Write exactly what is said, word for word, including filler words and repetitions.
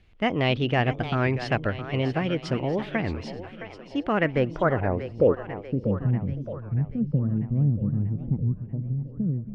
That night he got up a fine supper and invited some old friends. He bought a big porterhouse steak.